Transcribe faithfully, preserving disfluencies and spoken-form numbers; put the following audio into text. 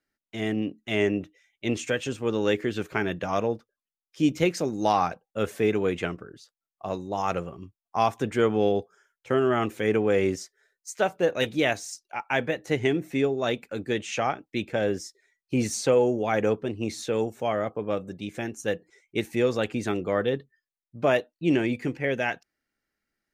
and and in stretches where the Lakers have kind of dawdled, he takes a lot of fadeaway jumpers, a lot of them off the dribble, turnaround fadeaways, stuff that, like, yes, I bet to him feel like a good shot because he's so wide open. He's so far up above the defense that it feels like he's unguarded. But, you know, you compare that